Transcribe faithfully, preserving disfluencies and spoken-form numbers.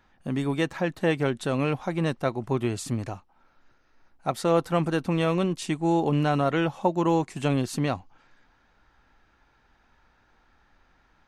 미국의 탈퇴 결정을 확인했다고 보도했습니다. 앞서 트럼프 대통령은 지구온난화를 허구로 규정했으며